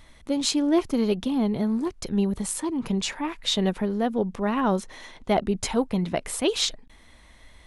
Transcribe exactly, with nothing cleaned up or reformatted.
Then she lifted it again and looked at me with a sudden contraction of her level brows that betokened vexation.